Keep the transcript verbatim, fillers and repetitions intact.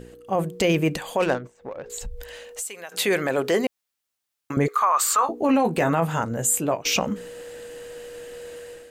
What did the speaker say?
av David Hollandsworth. Signaturmelodin är Mykaso och loggan av Hannes Larsson.